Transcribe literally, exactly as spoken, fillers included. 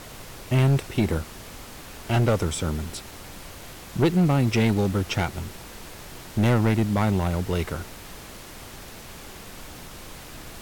and Peter, and Other Sermons. Written by J. Wilbur Chapman. Narrated by Lyle Blaker.